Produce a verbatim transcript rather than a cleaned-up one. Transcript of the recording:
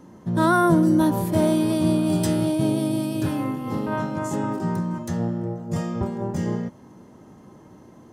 on my face.